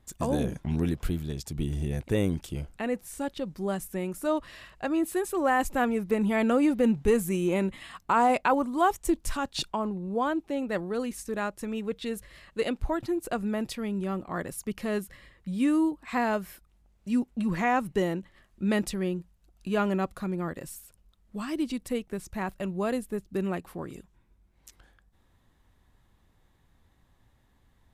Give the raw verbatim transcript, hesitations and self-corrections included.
Oh. I'm really privileged to be here. Thank you. And it's such a blessing. So, I mean, since the last time you've been here, I know you've been busy, and I, I would love to touch on one thing that really stood out to me, which is the importance of mentoring young artists, because you have you you have been mentoring young and upcoming artists. Why did you take this path, and what has this been like for you?